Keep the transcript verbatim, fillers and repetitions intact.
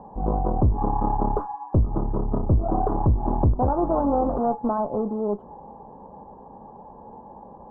Then I'll be going in with my A B H